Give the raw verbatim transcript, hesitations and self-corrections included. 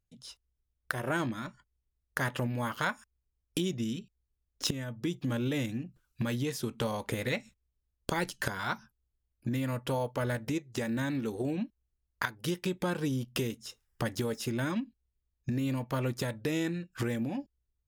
Karama, Kato mwaka, Idi, Ceng abic maleng ma Yesu oto kede, Paska, nino to pa ladit Janan Luhum, Agiki pa rii kec pa jo Cilam, nino pa lucaden Remo,